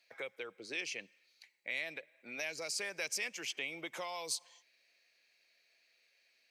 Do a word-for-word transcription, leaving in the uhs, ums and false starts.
up their position. And, and as I said, that's interesting because